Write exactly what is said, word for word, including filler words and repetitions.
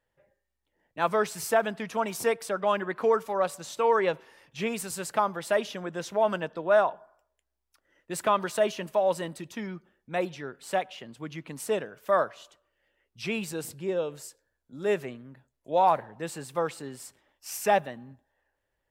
Now, verses seven through twenty-six are going to record for us the story of Jesus' conversation with this woman at the well. This conversation falls into two major sections. Would you consider? First, Jesus gives living water. This is verses seven